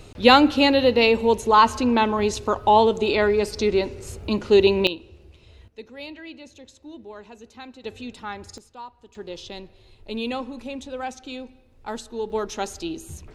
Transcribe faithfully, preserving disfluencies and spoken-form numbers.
Young Canada Day holds lasting memories for all of the area students, including me. The Grand Erie District School Board has attempted a few times to stop the tradition, and you know who came to the rescue? Our school board trustees.